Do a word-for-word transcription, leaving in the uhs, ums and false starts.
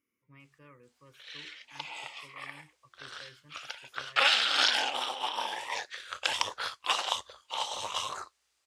Bookmaker refers to an equivalent occupation specialized